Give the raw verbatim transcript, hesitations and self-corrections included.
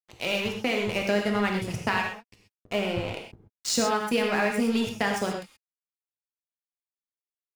eh, viste, el, el, todo el tema manifestar. Eh, yo hacía a veces listas o